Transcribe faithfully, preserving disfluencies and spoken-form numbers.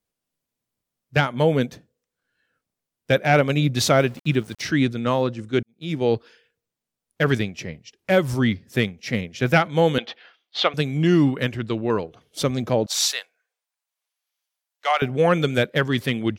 that moment that Adam and Eve decided to eat of the tree of the knowledge of good and evil, everything changed. Everything changed. At that moment, something new entered the world, something called sin. God had warned them that everything would